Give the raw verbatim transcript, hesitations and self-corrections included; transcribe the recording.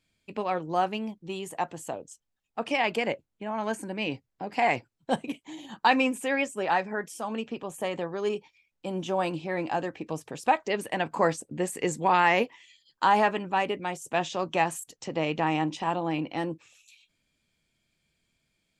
People are loving these episodes. Okay, I get it. You don't want to listen to me. Okay. I mean, seriously, I've heard so many people say they're really enjoying hearing other people's perspectives. And of course, this is why I have invited my special guest today, Diane Chatelain. And